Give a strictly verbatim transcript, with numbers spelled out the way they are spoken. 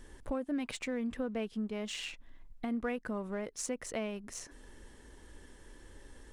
Pour the mixture into a baking dish and break over it six eggs.